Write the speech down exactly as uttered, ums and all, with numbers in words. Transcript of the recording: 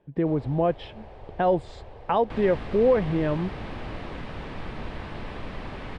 there was much else out there for him.